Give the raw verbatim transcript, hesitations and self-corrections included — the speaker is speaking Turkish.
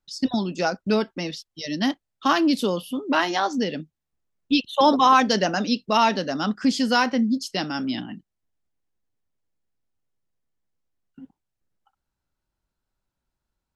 mevsim olacak dört mevsim yerine hangisi olsun? Ben yaz derim. İlk sonbahar da demem, ilkbahar da demem, kışı zaten hiç demem yani.